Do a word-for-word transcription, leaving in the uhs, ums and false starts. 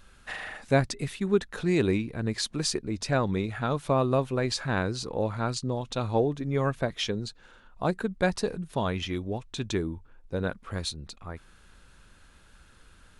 that if you would clearly and explicitly tell me how far Lovelace has or has not a hold in your affections, I could better advise you what to do than at present I